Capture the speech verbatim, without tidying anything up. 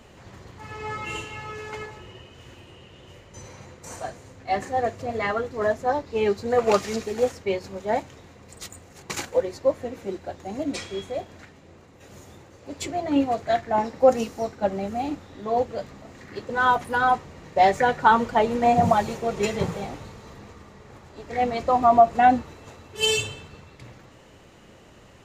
बस ऐसा रखें लेवल थोड़ा सा कि उसमें वाटरिंग के लिए स्पेस हो जाए। और इसको फिर फिल कर देंगे मिट्टी से। कुछ भी नहीं होता प्लांट को रिपोर्ट करने में, लोग इतना अपना पैसा खाम खाई में माली को दे देते हैं, इतने में तो हम अपना